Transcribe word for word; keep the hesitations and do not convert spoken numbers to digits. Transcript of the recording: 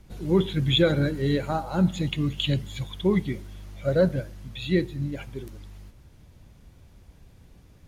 Урҭ рыбжьара еиҳа амцақьоу қьаад зыхәҭоугьы, ҳәарада, ибзиаӡаны иаҳдыруеит.